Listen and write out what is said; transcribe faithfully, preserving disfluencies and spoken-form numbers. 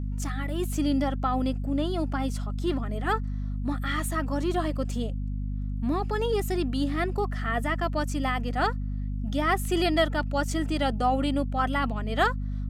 चाँडै सिलिन्डर पाउने कुनै उपाय छ कि भनेर म आशा गरिरहेको थिएँ। म पनि यसरी बिहानको खाजाका पछि लागेर ग्यास सिलिन्डरका पछिल्तिर दौडिनु पर्ला भनेर